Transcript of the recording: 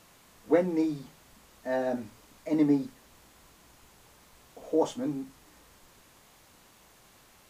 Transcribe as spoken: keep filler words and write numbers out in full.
when the um, enemy horsemen